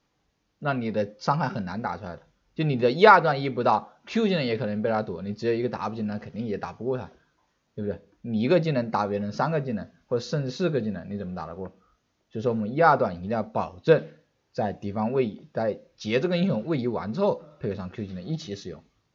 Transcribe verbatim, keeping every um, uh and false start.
那你的伤害很难打出来的。就你的一二段 E 不到 ，Q 技能也可能被他躲，你只有一个 W 技能肯定也打不过他，对不对？你一个技能打别人三个技能或者甚至四个技能，你怎么打得过？所以说我们一二段一定要保证在敌方位移，在劫这个英雄位移完之后配合上 Q 技能一起使用。